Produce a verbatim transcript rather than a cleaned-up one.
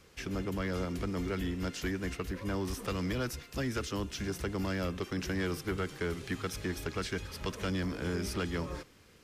siódmego maja będą grali mecz jednej czwartej finału ze Stalą Mielec, no i zaczną od trzydziestego maja dokończenie rozgrywek piłkarskiej w Ekstraklasie spotkaniem z Legią.